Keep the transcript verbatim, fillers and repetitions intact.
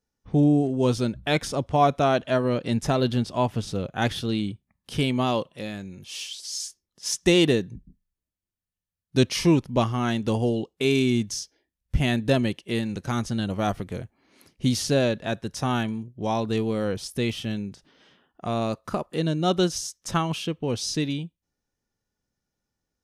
who was an ex-apartheid era intelligence officer, actually came out and sh- stated the truth behind the whole AIDS pandemic in the continent of Africa. He said at the time, while they were stationed uh, in another township or city